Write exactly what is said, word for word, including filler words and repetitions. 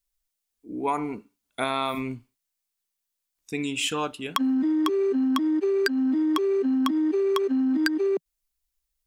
one um, thingy short here.